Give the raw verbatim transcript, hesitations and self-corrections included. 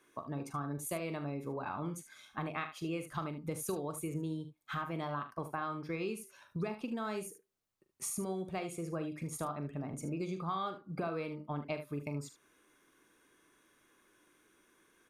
got no time. I'm saying I'm overwhelmed. And it actually is coming, the source is me having a lack of boundaries. Recognize small places where you can start implementing, because you can't go in on everything